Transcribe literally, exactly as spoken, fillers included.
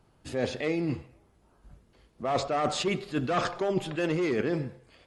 Vers één, waar staat, ziet, de dag komt den Heere,